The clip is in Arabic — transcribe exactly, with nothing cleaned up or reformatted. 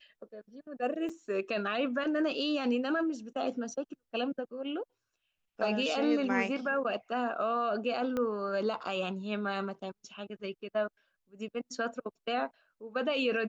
وكان في مدرس كان عارف بقى ان انا ايه، يعني ان انا مش بتاعت مشاكل والكلام ده كله. اه، فجه قال شاهد للمدير بقى معاكي. وقتها، اه جه قال له لا، يعني هي ما ما تعملش حاجه زي كده، ودي بنت شاطره وبتاع. وبدأ يراضيني